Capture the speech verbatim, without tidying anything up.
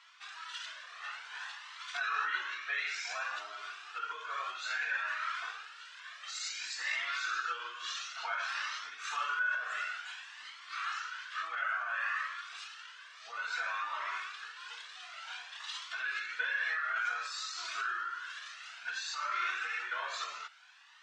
At a really base level, the book of Hosea seeks to answer those questions. I mean, fundamentally, who am I? What is God like? And if you've been here with us through this study, I think we'd also